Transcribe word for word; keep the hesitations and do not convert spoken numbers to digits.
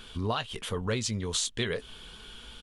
Like it for raising your spirit.